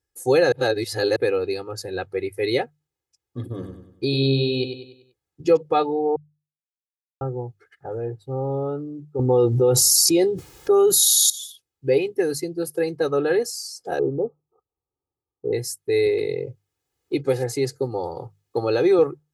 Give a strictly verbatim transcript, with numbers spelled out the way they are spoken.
fuera de Israel, pero digamos en la periferia. Ujú. Y yo pago, pago, a ver, son como doscientos veinte, doscientos treinta dólares al mes. Este, y pues así es como, como la vivo.